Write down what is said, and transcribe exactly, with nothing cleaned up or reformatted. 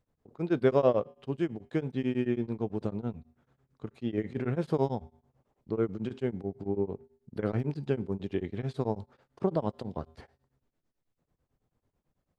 근데 내가 도저히 못 견디는 것보다는 그렇게 얘기를 해서 너의 문제점이 뭐고 내가 힘든 점이 뭔지를 얘기를 해서 풀어나갔던 것 같아.